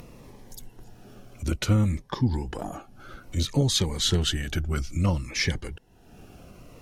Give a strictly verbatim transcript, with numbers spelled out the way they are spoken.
The term Kuruba is also associated with non-shepherd.